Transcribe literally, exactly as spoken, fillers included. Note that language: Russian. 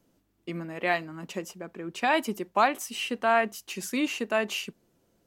именно реально начать себя приучать, эти пальцы считать, часы считать,